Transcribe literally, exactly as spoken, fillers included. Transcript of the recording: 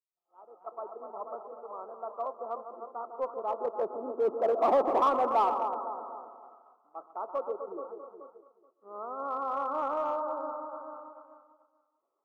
मोहब्बत से सुभान अल्लाह कहो कि हम साहब को खिराज तस्लीम पेश करें, कहो सुभान अल्लाह। मक्का को देखिए,